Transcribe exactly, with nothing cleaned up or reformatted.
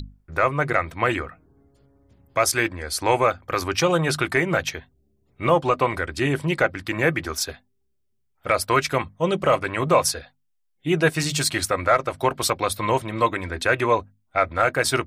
Давно гранд-майор. Последнее слово прозвучало несколько иначе, но Платон Гордеев ни капельки не обиделся. Росточком он и правда не удался, и до физических стандартов корпуса пластунов немного не дотягивал, однако сюрприз